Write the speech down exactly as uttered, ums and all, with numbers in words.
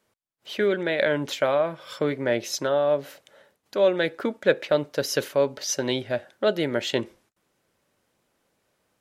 Shiúil mé ar an trá, chuaigh mé ag snámh, dóigh mé cúpla pionta sa phob san oíche, rudaí mar sin.